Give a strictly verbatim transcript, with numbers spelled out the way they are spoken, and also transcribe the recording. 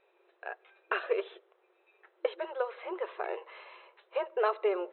Ach, ich... Ich bin bloß hingefallen. Hinten auf dem